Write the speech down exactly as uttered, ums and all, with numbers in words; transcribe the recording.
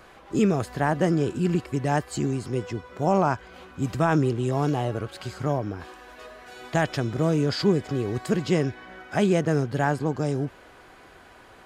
imao stradanje i likvidaciju između pola i dva miliona evropskih Roma. Tačan broj još uvijek nije utvrđen, a jedan od razloga je